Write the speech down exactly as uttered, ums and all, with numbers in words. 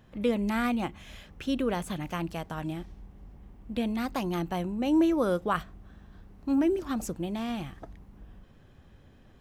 เดือนหน้าเนี่ยพี่ดูแลสถานการณ์แกตอนเนี้ยเดือนหน้าแต่งงานไปไม่ไม่เวิร์กว่ะมึงไม่มีความสุขแน่ๆ